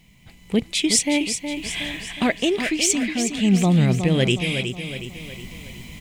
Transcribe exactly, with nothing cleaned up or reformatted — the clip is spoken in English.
wouldn't you say? Our increasing hurricane vulnerability